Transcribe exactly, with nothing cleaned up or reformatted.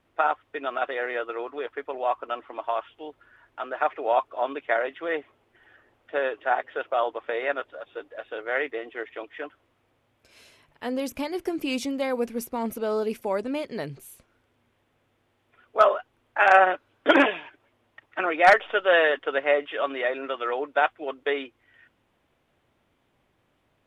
path being on that area of the roadway, if people walking in from a hostel and they have to walk on the carriageway to, to access Ballybofey, and it's, it's, a, it's a very dangerous junction. And there's kind of confusion there with responsibility for the maintenance. Well, uh, in regards to the to the hedge on the island of the road, that would be